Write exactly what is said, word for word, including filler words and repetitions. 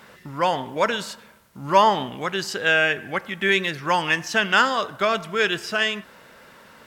wrong. What is wrong? What is uh, what you're doing is wrong. And so now God's word is saying,